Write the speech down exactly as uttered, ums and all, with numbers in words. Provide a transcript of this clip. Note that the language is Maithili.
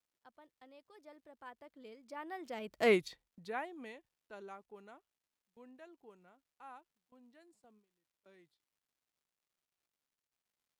अपन अनेको जलप्रपातक लेल जानल जाइत अछि, जाहिमे तलाकोना, गुंडलकोना आ गुंजन सम्मिलित अछि।